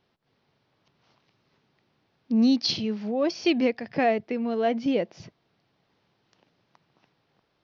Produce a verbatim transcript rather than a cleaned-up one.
Ничего себе, какая ты молодец!